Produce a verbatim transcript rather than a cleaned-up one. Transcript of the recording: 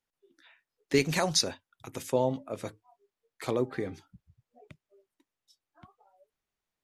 The encounter had the form of a colloquium.